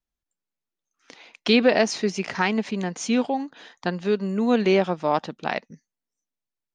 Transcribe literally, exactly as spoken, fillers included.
Gäbe es für sie keine Finanzierung, dann würden nur leere Worte bleiben.